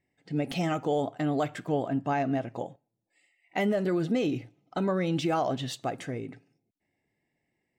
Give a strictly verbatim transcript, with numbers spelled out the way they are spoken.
to mechanical and electrical and biomedical. And then there was me, a marine geologist by trade.